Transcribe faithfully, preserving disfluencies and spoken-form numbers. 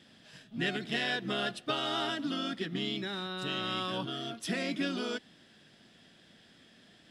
Never cared much, but look at me now. Take a look. Take a look.